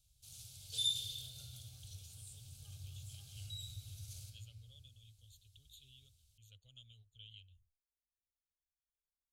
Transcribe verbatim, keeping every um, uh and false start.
Не заборонено і Конституцією, і законами України.